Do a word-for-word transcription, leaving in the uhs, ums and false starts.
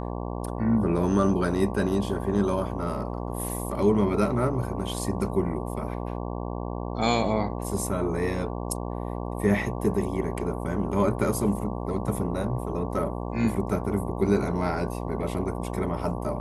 فاللي هم المغنيين التانيين شايفين اللي هو احنا في اول ما بدأنا ما خدناش الصيت ده كله، اه اه فحاسسها اللي هي فيها حتة غيرة كده، فاهم؟ اللي هو انت اصلا المفروض لو انت فنان، فلو انت مم. المفروض تعترف بكل الانواع عادي، ما يبقاش عندك مشكلة مع حد او